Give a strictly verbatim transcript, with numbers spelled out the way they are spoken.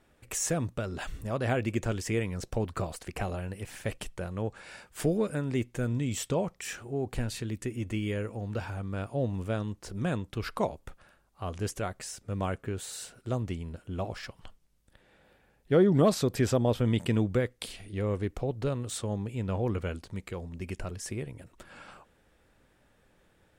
Exempel. Ja, det här är digitaliseringens podcast. Vi kallar den Effekten. Och få en liten nystart och kanske lite idéer om det här med omvänt mentorskap. Alldeles strax med Marcus Landin Larsson. Jag är Jonas och tillsammans med Micke Nobäck gör vi podden som innehåller väldigt mycket om digitaliseringen.